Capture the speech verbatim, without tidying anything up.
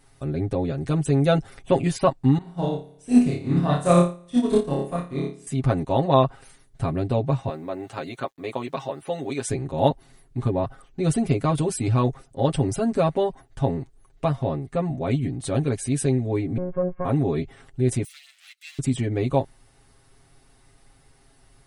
領導人金正恩六月十五號星期五下晝宣布總統發表視頻講話，談論到北韓問題以及美國與北韓峰會嘅成果。咁佢話呢個星期較早時候，我從新加坡同北韓金委員長嘅歷史性會面返回，呢一次標誌住美國